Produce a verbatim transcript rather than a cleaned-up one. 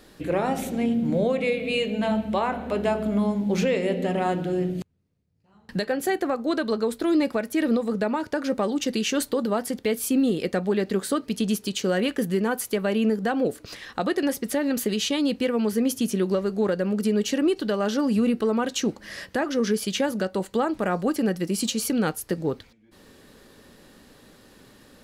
Красный, море видно, парк под окном. Уже это радует. До конца этого года благоустроенные квартиры в новых домах также получат еще сто двадцать пять семей. Это более трёхсот пятидесяти человек из двенадцати аварийных домов. Об этом на специальном совещании первому заместителю главы города Мугдину Чермиту доложил Юрий Поломарчук. Также уже сейчас готов план по работе на две тысячи семнадцатый год.